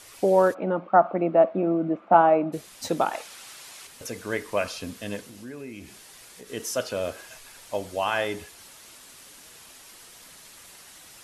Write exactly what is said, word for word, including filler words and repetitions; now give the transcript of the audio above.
for in a property that you decide to buy? That's a great question. And it really, it's such a, a wide